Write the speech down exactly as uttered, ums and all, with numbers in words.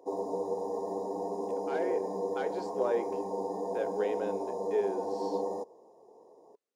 I I just like that Raymond is